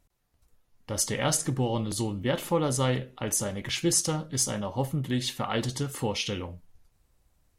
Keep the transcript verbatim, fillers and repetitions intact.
Dass der erstgeborene Sohn wertvoller sei als seine Geschwister, ist eine hoffentlich veraltete Vorstellung.